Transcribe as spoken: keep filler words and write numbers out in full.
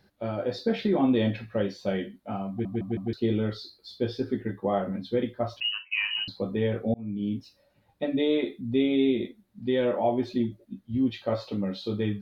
uh, especially on the enterprise side, uh, with, with, with scalers specific requirements, very custom for their own needs, and they they they are obviously huge customers, so they